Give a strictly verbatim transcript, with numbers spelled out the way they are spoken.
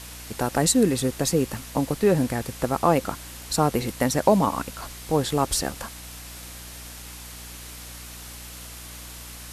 tai syyllisyyttä siitä, onko työhön käytettävä aika, saati sitten se oma aika, pois lapselta.